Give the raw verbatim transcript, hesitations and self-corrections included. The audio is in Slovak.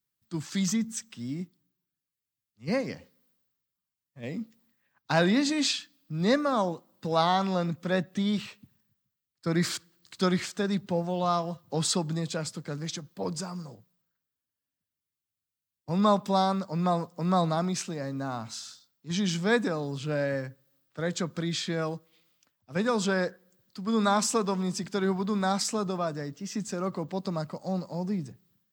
tu fyzicky nie je. Hej? Ale Ježiš nemal plán len pre tých, ktorí, ktorých vtedy povolal osobne častokrát. Vieš čo, poď za mnou. On mal plán, on mal, on mal na mysli aj nás. Ježiš vedel, že prečo prišiel a vedel, že tu budú následovníci, ktorí ho budú následovať aj tisíce rokov potom, ako on odíde.